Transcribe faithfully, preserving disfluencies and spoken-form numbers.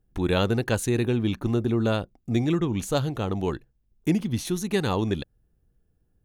പുരാതന കസേരകൾ വിൽക്കുന്നതിലുള്ള നിങ്ങളുടെ ഉത്സാഹം കാണുമ്പോൾ എനിക്ക് വിശ്വസിക്കാനാവുന്നില്ല.